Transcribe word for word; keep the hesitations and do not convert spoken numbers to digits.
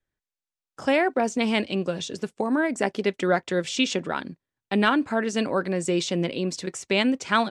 Claire Bresnahan English is the former executive director of She Should Run, a nonpartisan organization that aims to expand the talent